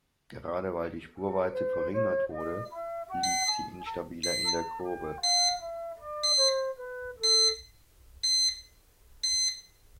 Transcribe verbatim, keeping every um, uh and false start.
Gerade weil die Spurweite verringert wurde, liegt sie instabiler in der Kurve.